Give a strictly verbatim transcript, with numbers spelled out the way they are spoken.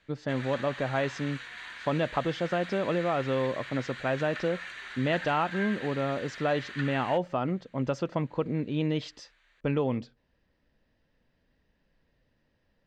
ungefähr im Wortlaut geheißen, von der Publisher-Seite, Oliver, also von der Supply-Seite, mehr Daten oder ist gleich mehr Aufwand und das wird vom Kunden eh nicht belohnt.